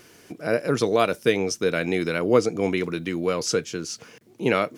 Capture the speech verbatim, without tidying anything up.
I, there's a lot of things that I knew that I wasn't going to be able to do well, such as, you know,